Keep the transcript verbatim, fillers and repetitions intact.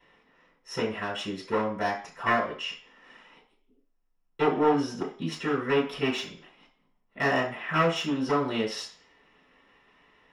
saying how she was going back to college. It was the Easter vacation, and how she was only a